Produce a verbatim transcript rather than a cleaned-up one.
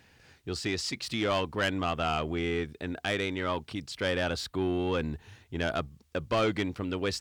you'll see a sixty-year-old grandmother with an eighteen-year-old kid straight out of school, and you know a, a bogan from the West